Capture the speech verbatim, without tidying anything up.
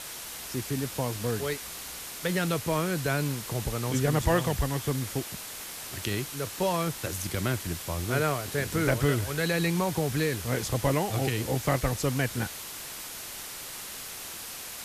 C'est Philippe Forsberg. Oui. Mais il n'y en a pas un, Dan, qu'on prononce. Il n'y en a pas un qu'on prononce comme il faut. OK. Il n'y en a pas un. Ça se dit comment, Philippe Forsberg? Alors, attends un peu. Un on, peu. A, on a l'alignement complet. Oui, ce sera pas long. Okay. On, on fait entendre ça maintenant.